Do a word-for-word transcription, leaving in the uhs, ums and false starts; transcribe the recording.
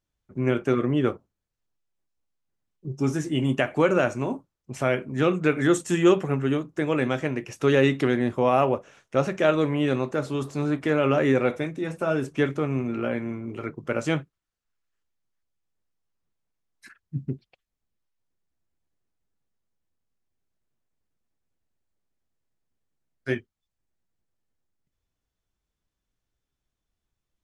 tenerte dormido. Entonces, y ni te acuerdas, ¿no? O sea, yo, yo, estoy- yo, por ejemplo, yo tengo la imagen de que estoy ahí, que me dijo agua, te vas a quedar dormido, no te asustes, no sé qué, bla, bla, y de repente ya estaba despierto en la, en la recuperación. Sí.